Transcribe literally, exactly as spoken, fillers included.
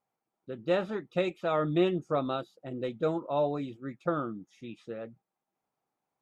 The desert takes our men from us, and they don't always return, she said.